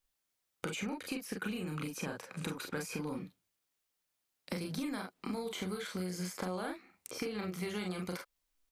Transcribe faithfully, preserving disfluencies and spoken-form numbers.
«Почему птицы клином летят?» — вдруг спросил он. Регина молча вышла из-за стола, сильным движением подхватила